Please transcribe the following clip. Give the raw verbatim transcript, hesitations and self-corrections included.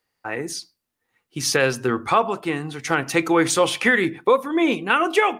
He says the Republicans are trying to take away Social Security. Vote for me. Not a joke.